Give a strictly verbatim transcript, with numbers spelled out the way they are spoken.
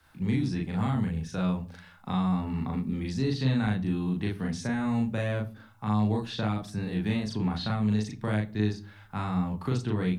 music and harmony. So um, I'm a musician. I do different sound bath um, workshops and events with my shamanistic practice, um, crystal ray